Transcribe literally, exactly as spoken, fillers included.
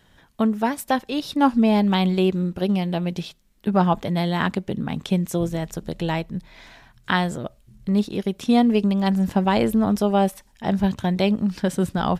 Und was darf ich noch mehr in mein Leben bringen, damit ich überhaupt in der Lage bin, mein Kind so sehr zu begleiten? Also nicht irritieren wegen den ganzen Verweisen und sowas. Einfach dran denken, das ist eine